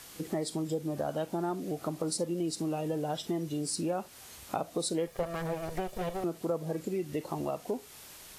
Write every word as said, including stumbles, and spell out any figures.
लिखना है इसमुल जद में दादा का नाम, वो कंपलसरी नहीं, इसमुल आइला लास्ट नेम, जिनसिया आपको सिलेक्ट करना है। मैं पूरा भर के भी दिखाऊंगा आपको।